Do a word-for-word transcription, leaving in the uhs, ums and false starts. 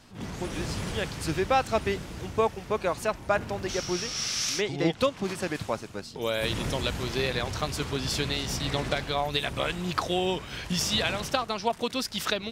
Pro de Ziggy hein, qui ne se fait pas attraper. On poke, on poke. Alors certes, pas de temps de dégâts posés, mais il a eu le temps de poser sa B trois cette fois-ci. Ouais, il est temps de la poser. Elle est en train de se positionner ici dans le background. Et la bonne micro ici, à l'instar d'un joueur Protoss qui ferait monter